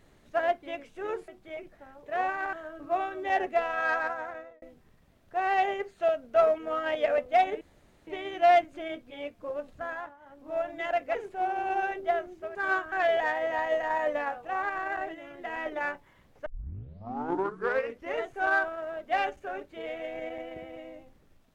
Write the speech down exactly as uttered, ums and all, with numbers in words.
Satik, šusatik, tavo mergai, kaip Sodomo jautėsi ir atsitiko savo mergai sode su la la la la tra la la. Mergaitė sode sutiko.